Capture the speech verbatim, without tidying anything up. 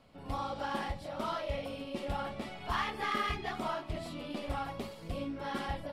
ما بچه های ایران، فرزند خاک شیران، این مرز